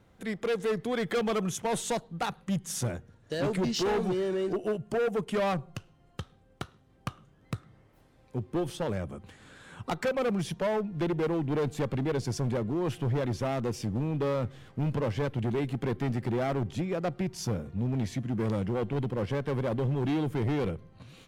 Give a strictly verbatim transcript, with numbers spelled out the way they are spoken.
Entre Prefeitura e Câmara Municipal só dá pizza. Até o bichão mesmo, hein? O, o povo que, ó... O povo só leva. A Câmara Municipal deliberou durante a primeira sessão de agosto, realizada a segunda, um projeto de lei que pretende criar o Dia da Pizza no município de Uberlândia. O autor do projeto é o vereador Murilo Ferreira.